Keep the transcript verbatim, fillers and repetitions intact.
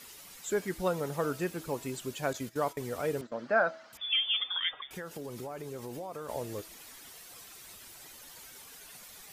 So if you're playing on harder difficulties, which has you dropping your items on death, careful when gliding over water on look.